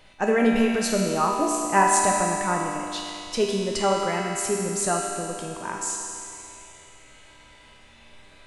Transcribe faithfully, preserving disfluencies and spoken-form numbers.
"Are there any papers from the office?" asked Stepan Arkadyevitch, taking the telegram and seating himself at the looking-glass.